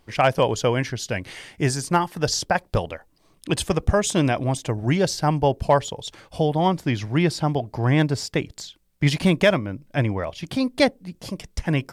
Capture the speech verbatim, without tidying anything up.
which I thought was so interesting, is it's not for the spec builder. It's for the person that wants to reassemble parcels, hold on to these reassembled grand estates, because you can't get them in anywhere else. You can't get you can't get ten acre